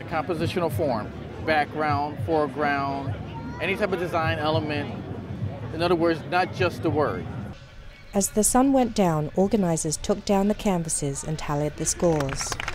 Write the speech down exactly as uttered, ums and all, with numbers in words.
Compositional form, background, foreground, any type of design element. In other words, not just the word. As the sun went down, organizers took down the canvases and tallied the scores.